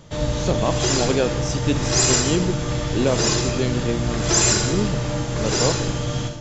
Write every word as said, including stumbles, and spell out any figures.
Ça marche, on regarde si t'es disponible. Là, parce que j'ai une réunion, d'accord.